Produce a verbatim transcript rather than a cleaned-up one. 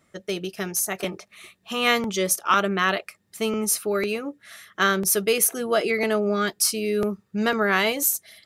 that they become second hand, just automatic things for you. Um, so basically what you're going to want to memorize